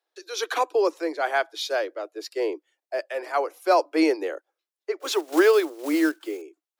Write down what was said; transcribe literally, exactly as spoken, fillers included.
there's a couple of things I have to say about this game and, and how it felt being there. It was a really weird game.